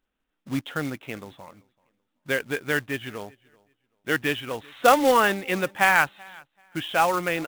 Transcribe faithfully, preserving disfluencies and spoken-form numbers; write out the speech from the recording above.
we turn the candles on. They're, they're digital. They're digital. Someone in the past who shall remain